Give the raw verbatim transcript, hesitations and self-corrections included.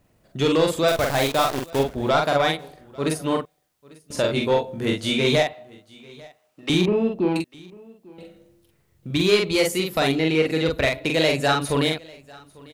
जो लोग स्व पढ़ाई का उसको पूरा करवाएं और इस नोट सभी को भेजी गई है। डीनी के बीए बीएससी फाइनल ईयर के जो प्रैक्टिकल एग्जाम्स होने